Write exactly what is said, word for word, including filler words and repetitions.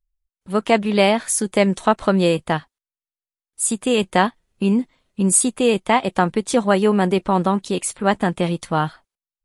Vocabulaire sous-thème trois premiers États. Cité-État, une. Une cité-État est un petit royaume indépendant qui exploite un territoire.